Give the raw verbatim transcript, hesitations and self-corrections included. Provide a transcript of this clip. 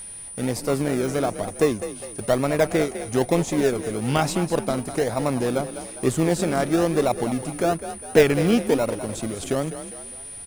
en estas medidas del apartheid, de tal manera que yo considero que lo más importante que deja Mandela es un escenario donde la política permite la reconciliación